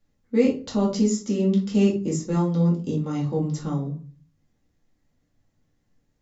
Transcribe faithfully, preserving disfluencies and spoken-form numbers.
Red Tortoise Steamed Cake is well known in my hometown